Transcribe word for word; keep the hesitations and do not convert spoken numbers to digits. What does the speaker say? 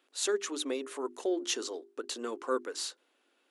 Search was made for a cold chisel, but to no purpose.